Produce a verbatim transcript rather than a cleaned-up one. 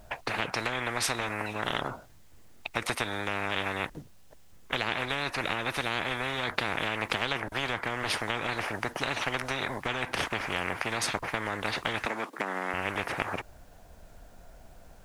تلا- تلاقي ان مثلا آه، حته ال يعني العائلات والقعدات العائليه ك يعني كعيله كبيره كمان، مش مجرد اهل في البيت، تلاقي الحاجات دي بدات تختفي. يعني في ناس حرفيا ما عندهاش اي ترابط مع عيلتها.